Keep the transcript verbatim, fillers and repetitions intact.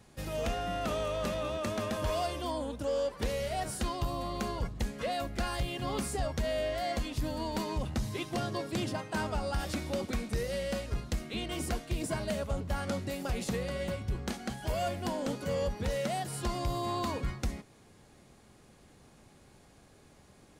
Foi num tropeço, eu caí no seu beijo, e quando vi já tava lá de corpo inteiro, e nem se eu quis a levantar não tem mais jeito. Foi num tropeço.